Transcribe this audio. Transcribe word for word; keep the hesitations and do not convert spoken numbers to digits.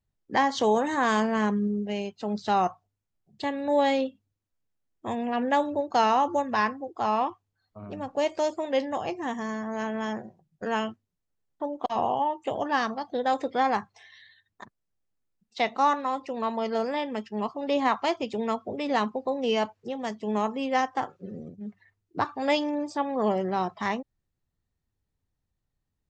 đa số là làm về trồng trọt, chăn nuôi, ừ, làm nông cũng có, buôn bán cũng có. Nhưng À, mà quê tôi không đến nỗi là là là là không có chỗ làm các thứ đâu. Thực ra là trẻ con nó chúng nó mới lớn lên mà chúng nó không đi học ấy thì chúng nó cũng đi làm khu công nghiệp, nhưng mà chúng nó đi ra tận Bắc Ninh xong rồi là Thái